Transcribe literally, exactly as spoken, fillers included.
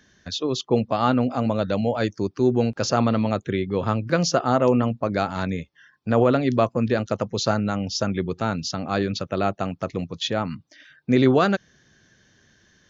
Jesus kung paanong ang mga damo ay tutubong kasama ng mga trigo hanggang sa araw ng pag-aani, na walang iba kundi ang katapusan ng sanlibutan, sangayon sa talatang tatlumput siyam. Niliwanag